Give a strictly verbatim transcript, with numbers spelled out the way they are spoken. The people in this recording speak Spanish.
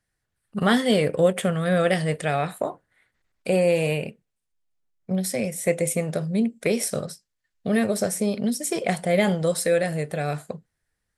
Más de ocho o nueve horas de trabajo, eh, no sé, setecientos mil pesos, una cosa así. No sé si hasta eran doce horas de trabajo.